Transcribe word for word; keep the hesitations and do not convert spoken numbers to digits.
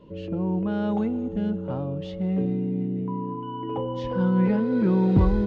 手马尾的好些，怅然如梦。